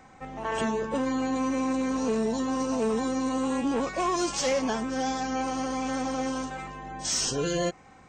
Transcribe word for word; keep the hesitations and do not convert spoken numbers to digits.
母子难啊，是。